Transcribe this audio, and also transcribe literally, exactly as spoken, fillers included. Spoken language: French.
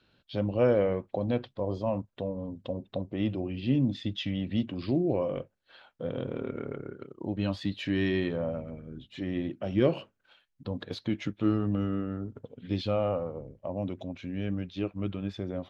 J'aimerais euh, connaître, par exemple, ton, ton, ton pays d'origine, si tu y vis toujours, euh, euh, ou bien si tu es, euh, tu es ailleurs. Donc, est-ce que tu peux me, déjà, euh, avant de continuer, me dire, me donner ces informations?